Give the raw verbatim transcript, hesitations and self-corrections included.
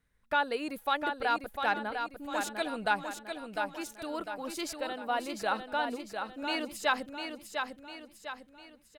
ਗਾਹਕਾਂ ਲਈ ਰਿਫੰਡ ਪ੍ਰਾਪਤ ਕਰਨਾ ਮੁਸ਼ਕਲ ਹੁੰਦਾ ਹੈ ਕਿਉਂਕਿ ਸਟੋਰ ਕੋਸ਼ਿਸ਼ ਕਰਨ ਵਾਲੇ ਗ੍ਰਾਹਕਾਂ ਨੂੰ ਨਿਰਉਤਸ਼ਾਹਿਤ